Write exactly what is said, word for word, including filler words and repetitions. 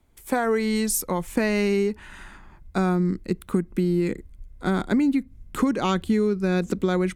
fairies or fae. Um, it could be, uh, I mean, you could argue that the Blair Witch